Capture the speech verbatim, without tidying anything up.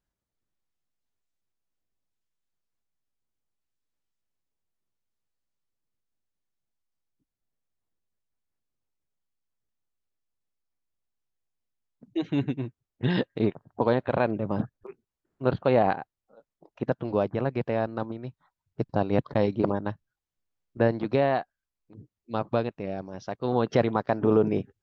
Ih, pokoknya keren deh mas. Menurutku ya kita tunggu aja lah G T A enam ini. Kita lihat kayak gimana. Dan juga maaf banget ya mas, aku mau cari makan dulu nih.